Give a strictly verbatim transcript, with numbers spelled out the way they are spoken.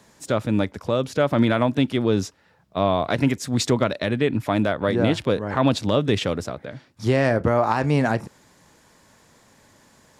stuff and like the club stuff. I mean, I don't think it was. Uh, I think it's we still got to edit it and find that right yeah, niche. But right. how much love they showed us out there. Yeah, bro. I mean, I. Th-